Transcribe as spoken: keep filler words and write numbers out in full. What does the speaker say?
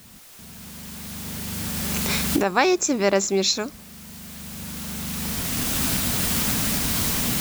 давай я тебя рассмешу